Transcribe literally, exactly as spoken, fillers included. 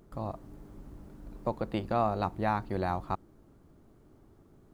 ก็ปกติก็หลับยากอยู่แล้วครับ